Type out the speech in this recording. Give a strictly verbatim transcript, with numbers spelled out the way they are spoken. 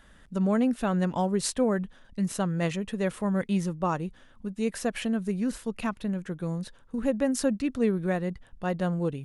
The morning found them all restored in some measure to their former ease of body, with the exception of the youthful captain of dragoons, who had been so deeply regretted by Dunwoodie.